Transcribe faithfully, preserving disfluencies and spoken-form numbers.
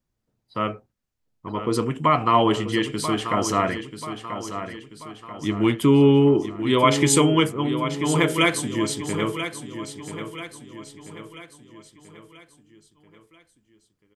sabe? É uma coisa muito banal hoje em dia as pessoas casarem. E muito. E eu acho que isso é um, um, um reflexo disso, entendeu?